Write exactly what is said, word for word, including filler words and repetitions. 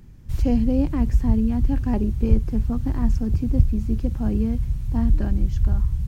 چهره اکثریت غریب به اتفاق اساتید فیزیک پایه در دانشگاه